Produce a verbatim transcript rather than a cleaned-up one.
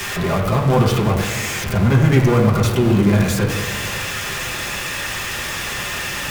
Eli alkaa muodostua tämmöinen hyvin voimakas tuulijääste.